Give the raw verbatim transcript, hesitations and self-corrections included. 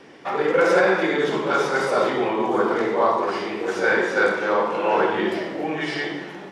Dei presenti che risulta essere stati uno, due, tre, quattro, cinque, sei, sette, otto, nove, dieci, undici